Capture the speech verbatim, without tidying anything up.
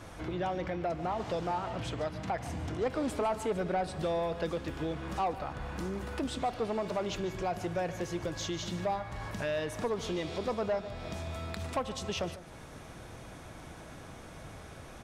Idealny kandydat na auto, na na przykład taksi. Jaką instalację wybrać do tego typu auta? W tym przypadku zamontowaliśmy instalację B R C Sequence trzydzieści dwa z podłączeniem pod O B D w kwocie trzy tysiące.